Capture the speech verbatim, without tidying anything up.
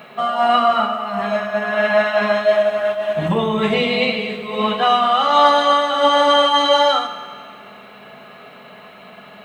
वही खुदा